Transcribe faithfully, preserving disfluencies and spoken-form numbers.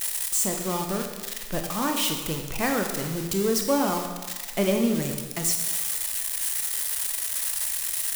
said Robert, but I should think paraffin would do as well. At any rate, as